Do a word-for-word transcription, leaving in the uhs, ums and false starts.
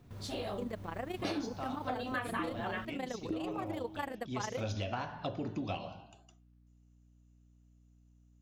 இந்த பறவைகள் கூட்டமா வளர்ந்து மேல ஒரே மாதிரி உட்கார்றத பாரு. Es traslladà a Portugal.